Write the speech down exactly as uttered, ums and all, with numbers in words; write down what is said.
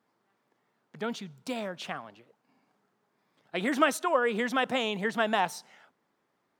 But don't you dare challenge it. Like, here's my story, here's my pain, here's my mess,